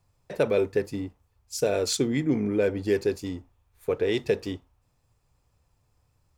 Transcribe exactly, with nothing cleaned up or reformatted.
Taɓal tati sa sowi ɗum laabi jetati fotai tati.